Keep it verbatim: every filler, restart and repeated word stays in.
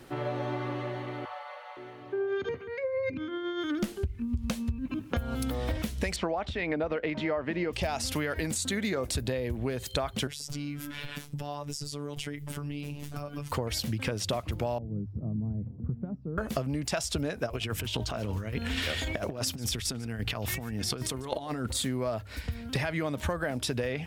Thanks for watching another A G R videocast. We are in studio today with Doctor Steve Baugh. This is a real treat for me, uh, of course, because Doctor Baugh was uh, my professor of New Testament. That was your official title, right? Yep. At Westminster Seminary, California. So it's a real honor to uh, to have you on the program today.